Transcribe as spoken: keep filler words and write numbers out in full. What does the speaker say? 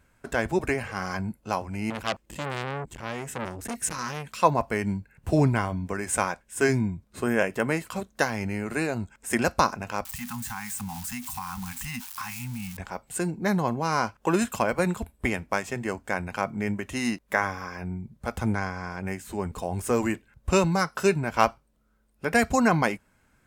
ใจผู้บริหารเหล่านี้ครับที่ใช้สมองซีกซ้ายเข้ามาเป็นผู้นำบริษัทซึ่งส่วนใหญ่จะไม่เข้าใจในเรื่องศิลปะนะครับที่ต้องใช้สมองซีกขวาเหมือนที่ไอมีนะครับซึ่งแน่นอนว่ากลยุทธ์ของ Apple ก็เปลี่ยนไปเช่นเดียวกันนะครับเน้นไปที่การพัฒนาในส่วนของเซอร์วิสเพิ่มมากขึ้นนะครับและได้ผู้นำใหม่